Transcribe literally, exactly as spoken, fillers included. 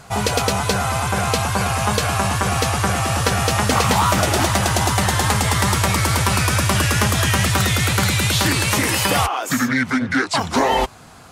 Shooting stars didn't even get to grow.